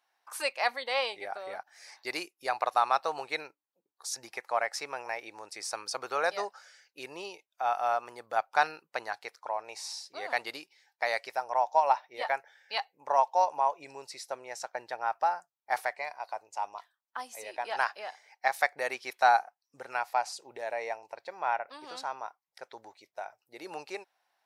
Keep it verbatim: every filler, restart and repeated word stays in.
toxic every day ya, gitu. Ya. Jadi yang pertama tuh mungkin sedikit koreksi mengenai imun sistem. Sebetulnya yeah. tuh ini uh, uh, menyebabkan penyakit kronis, mm. ya kan. Jadi kayak kita ngerokok lah, yeah. ya kan. Yeah. Merokok mau imun sistemnya sekencang apa, efeknya akan sama. I see. Ya kan. Yeah, nah, yeah. efek dari kita bernafas udara yang tercemar mm-hmm. itu sama ke tubuh kita. Jadi mungkin